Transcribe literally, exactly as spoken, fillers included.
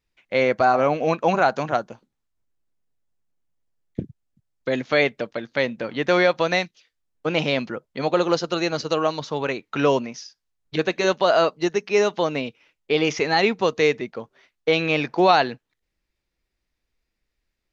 Eh, para ver un, un, un rato, un rato. Perfecto, perfecto. Yo te voy a poner un ejemplo. Yo me acuerdo que los otros días nosotros hablamos sobre clones. Yo te quiero, po- ah, yo te quiero poner el escenario hipotético en el cual